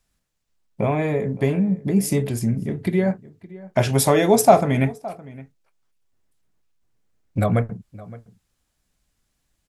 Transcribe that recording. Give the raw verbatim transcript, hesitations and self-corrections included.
Então é bem, bem simples, assim. Eu queria. Acho que o pessoal ia gostar também, né? Não, mas.